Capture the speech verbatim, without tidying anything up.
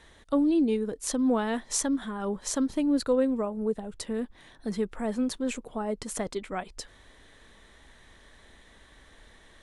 only knew that somewhere, somehow, something was going wrong without her, and her presence was required to set it right.